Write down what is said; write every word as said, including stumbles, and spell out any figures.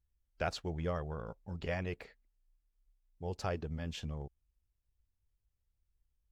that's what we are. We're organic, multi-dimensional